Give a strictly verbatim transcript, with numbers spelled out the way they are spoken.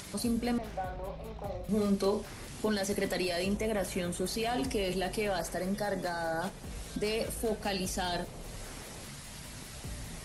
implementando en conjunto con la Secretaría de Integración Social, que es la que va a estar encargada de focalizar